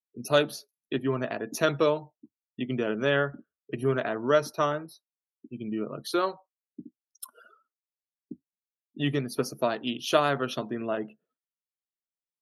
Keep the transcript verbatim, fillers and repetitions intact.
and types. If you want to add a tempo, you can do that in there. If you want to add rest times, you can do it like so. You can specify each shive or something like